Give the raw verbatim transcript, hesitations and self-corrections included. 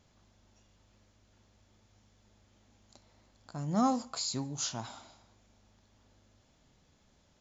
канал ксюша